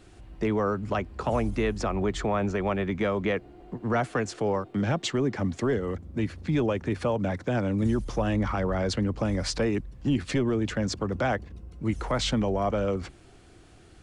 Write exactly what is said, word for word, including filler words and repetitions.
They were like calling dibs on which ones they wanted to go get reference for. Maps really come through. They feel like they felt back then. And when you're playing high rise, when you're playing Estate, you feel really transported back. We questioned a lot of